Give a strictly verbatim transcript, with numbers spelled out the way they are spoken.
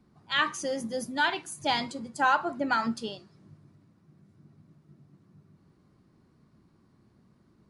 Access does not extend to the top of the mountain.